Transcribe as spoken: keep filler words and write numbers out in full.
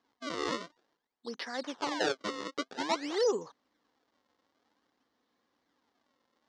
We tried to find a you.